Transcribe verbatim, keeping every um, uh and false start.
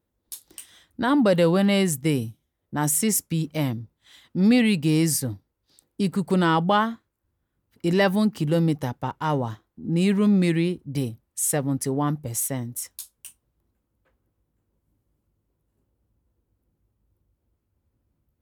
Na mgbede Wednesday na six p m mmiri ga-ezo. Ikuku na-agba eleven kilometers per hour na iru mmiri dị seventy-one percent.